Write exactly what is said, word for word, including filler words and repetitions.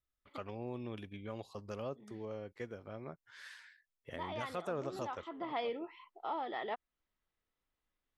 قانون واللي بيبيع مخدرات وكده، فاهمة؟ يعني لا ده يعني خطر وده اظن لو خطر. حد هيروح، اه لا لو